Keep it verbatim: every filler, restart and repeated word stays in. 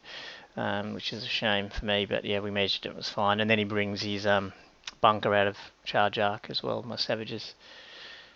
um, which is a shame for me, but yeah, we measured it, it was fine. And then he brings his um, bunker out of Charge Arc as well, my Savages.